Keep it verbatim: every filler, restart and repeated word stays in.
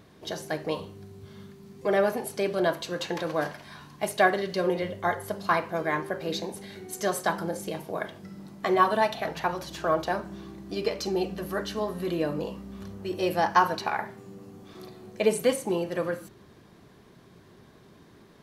just like me. When I wasn't stable enough to return to work, I started a donated art supply program for patients still stuck on the C F ward. And now that I can't travel to Toronto, you get to meet the virtual video me, the Ava avatar. It is this me that over